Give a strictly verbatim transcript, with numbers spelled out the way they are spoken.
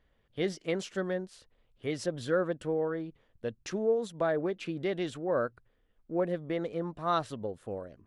His instruments, his observatory, the tools by which he did his work would have been impossible for him.